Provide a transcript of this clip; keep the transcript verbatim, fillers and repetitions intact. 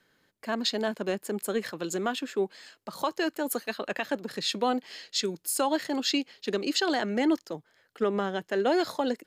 כמה שינה אתה בעצם צריך, אבל זה משהו שהוא פחות או יותר צריך לקחת בחשבון, שהוא צורך אנושי, שגם אי אפשר לאמן אותו. כלומר, אתה לא יכול